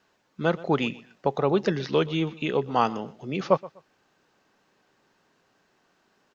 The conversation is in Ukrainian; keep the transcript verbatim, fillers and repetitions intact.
Меркурій – покровитель злодіїв і обману, у міфах